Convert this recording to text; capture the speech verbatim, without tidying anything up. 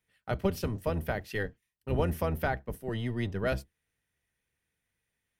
I put some fun facts here. And one fun fact before you read the rest